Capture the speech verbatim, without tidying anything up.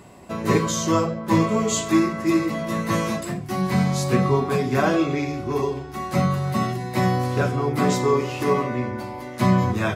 Έξω από το σπίτι στέκομαι για λίγο, φτιάχνομαι στο χιόνι